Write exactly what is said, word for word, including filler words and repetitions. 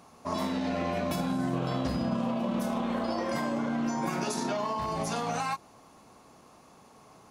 When the storms of life